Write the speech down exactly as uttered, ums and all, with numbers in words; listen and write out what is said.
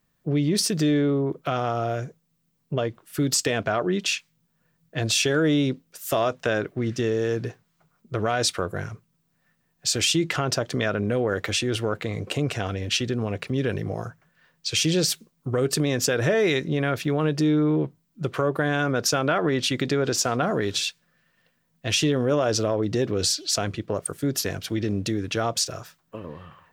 we used to do uh, like food stamp outreach, and Sherry thought that we did the RISE program. So she contacted me out of nowhere because she was working in King County and she didn't want to commute anymore. So she just wrote to me and said, hey, you know, if you want to do the program at Sound Outreach, you could do it at Sound Outreach. And she didn't realize that all we did was sign people up for food stamps. We didn't do the job stuff. Oh, wow.